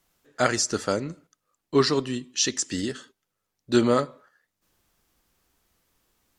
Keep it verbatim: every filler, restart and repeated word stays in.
Aristophane, aujourd'hui Shakespeare, demain